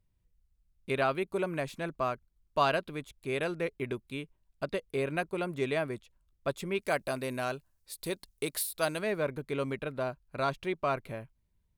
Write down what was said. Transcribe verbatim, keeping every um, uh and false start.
Eravikulam national park Bharat ਵਿੱਚ ਕੇਰਲ ਦੇ ਇਡੁੱਕੀ ਅਤੇ ਏਰਨਾਕੁਲਮ ਜ਼ਿਲ੍ਹਿਆਂ ਵਿੱਚ ਪੱਛਮੀ ਘਾਟਾਂ ਦੇ ਨਾਲ ਸਥਿਤ ਇੱਕ ਸਤੱਨਵੇਂ ਵਰਗ ਕਿਲੋਮੀਟਰ ਦਾ ਰਾਸ਼ਟਰੀ ਪਾਰਕ ਹੈ।